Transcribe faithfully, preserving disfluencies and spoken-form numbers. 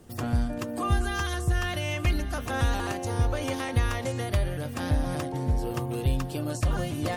ko za a sare min kafa ta bai hana ni na rarrafa zo gurin ki masoyiya.